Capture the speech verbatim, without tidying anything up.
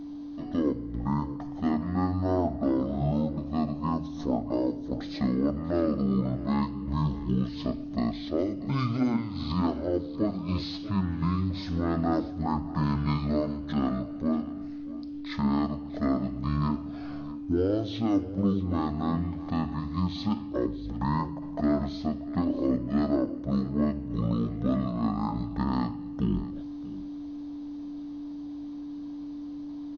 फटाफट से वरना रोड बैग भी हो सकता है। साथ ही गाइस यहाँ पर इसकी लिंक्स मैंने अपने टेलीग्राम चैनल पर शेयर कर दी है, वहाँ से आप लोग मैनुअल तरीके से अपडेट कर सकते हो अगर आप लोग ग्लोबल वेरिएंट है तो।